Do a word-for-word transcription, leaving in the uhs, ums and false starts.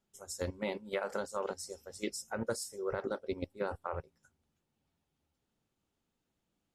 Recentment i altres obres i afegits han desfigurat la primitiva fàbrica.